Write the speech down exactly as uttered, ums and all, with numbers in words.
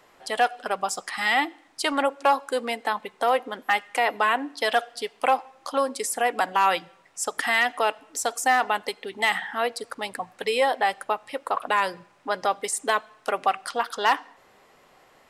จริกระบสุขาเจ้ามนุษย์โปรคือเมนตังปิโต้มันไอแก่บ้านจริกจีโปรคลุนจีสไลบันลอยสุขากอดศึกษาบันติดตุยน่ะให้จุกเมนของเปรี้ยได้กว่าเพียบกอดดาวบนตัวปิสดับประวัติคลักละ